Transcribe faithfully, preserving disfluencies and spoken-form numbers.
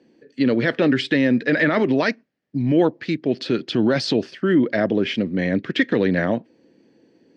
you know, we have to understand, and, and I would like more people to, to wrestle through Abolition of Man, particularly now.